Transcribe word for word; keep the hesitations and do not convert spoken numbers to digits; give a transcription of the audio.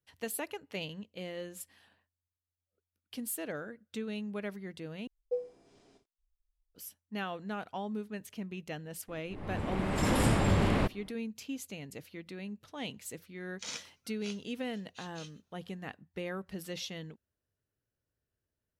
The second thing is consider doing whatever you're doing. Now, not all movements can be done this way, but if you're doing T-stands, if you're doing planks, if you're doing even um, like in that bear position,